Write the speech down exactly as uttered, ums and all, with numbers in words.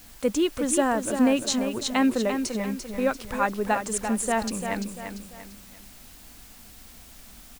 The deep reserve of nature which enveloped him, preoccupied with that disconcerting him.